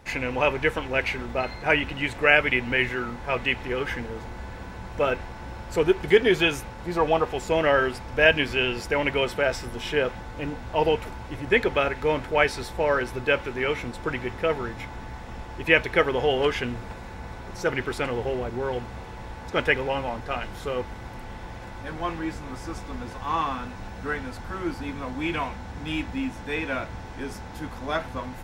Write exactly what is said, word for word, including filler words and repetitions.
And we'll have a different lecture about how you can use gravity to measure how deep the ocean is. But so the, the good news is these are wonderful sonars. The bad news is they only go as fast as the ship. And although if you think about it, going twice as far as the depth of the ocean is pretty good coverage. If you have to cover the whole ocean, seventy percent of the whole wide world, it's going to take a long, long time. So, and one reason the system is on during this cruise, even though we don't need these data, is to collect them